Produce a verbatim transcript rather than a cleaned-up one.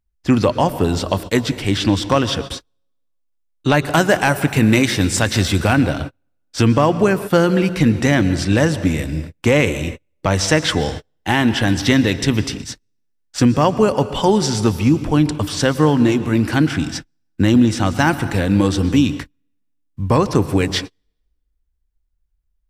through the offers of educational scholarships. Like other African nations such as Uganda, Zimbabwe firmly condemns lesbian, gay, bisexual, and transgender activities. Zimbabwe opposes the viewpoint of several neighboring countries, namely South Africa and Mozambique, both of which